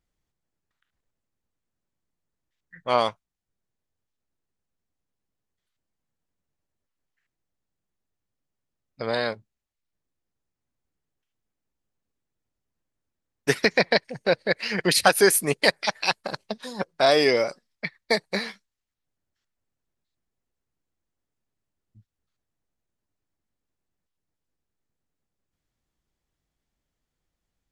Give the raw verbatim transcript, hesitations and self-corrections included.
اه. تمام. مش حاسسني. ايوه.